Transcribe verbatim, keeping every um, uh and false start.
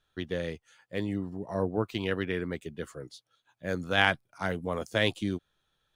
every day, and you are working every day to make a difference. And that, I want to thank you.